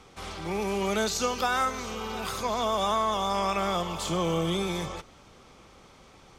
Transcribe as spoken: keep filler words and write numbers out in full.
مونس و غم خارم تویی